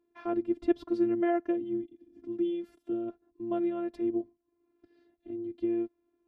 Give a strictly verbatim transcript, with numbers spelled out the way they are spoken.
how to give tips, because in America you leave the money on a table and you give